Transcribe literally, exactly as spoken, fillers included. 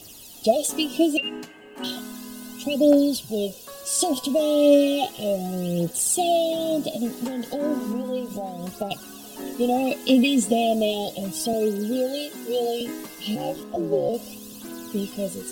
just because of troubles with software and sound, and it went all really wrong. But, you know, it is there now, and so really, really have a look, because it's